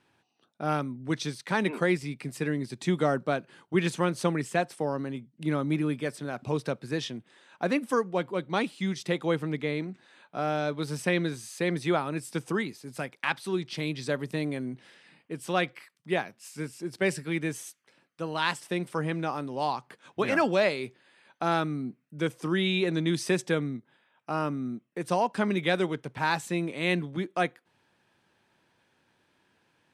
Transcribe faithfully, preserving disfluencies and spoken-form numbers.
Um, which is kind of crazy considering he's a two guard, but we just run so many sets for him and he, you know, immediately gets into that post up position. I think for like, like my huge takeaway from the game, uh, was the same as, same as you, Alan. It's the threes. It's like absolutely changes everything. And it's like, yeah, it's, it's, it's basically this, the last thing for him to unlock. Well, yeah. in a way, um, the three and the new system, um, it's all coming together with the passing and we like,